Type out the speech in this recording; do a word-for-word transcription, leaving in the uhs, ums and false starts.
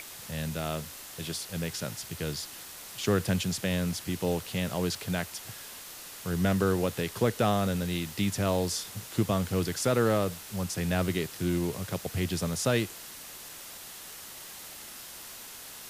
And uh, it just, it makes sense because short attention spans, people can't always connect, remember what they clicked on, and they need details, coupon codes, et cetera. Once they navigate through a couple pages on the site.